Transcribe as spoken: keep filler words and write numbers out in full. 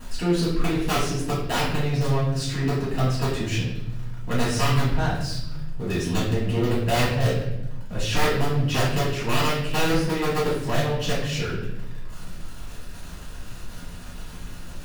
Stories are pretty fast. It's the balconies along the street of the Constitution. When I saw him pass, with his limping gait and bowed head, a short long jacket drawn carelessly over the flannel check shirt,